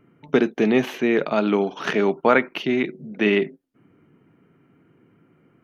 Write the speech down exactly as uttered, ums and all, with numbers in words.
pertenece al Geoparque de